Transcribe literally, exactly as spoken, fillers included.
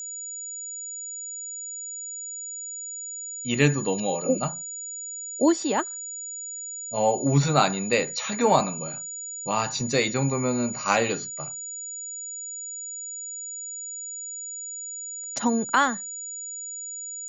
이래도 너무 옷, 어렵나? 옷이야? 어, 옷은 아닌데 착용하는 거야. 와, 진짜 이 정도면은 다 알려줬다. 정, 아,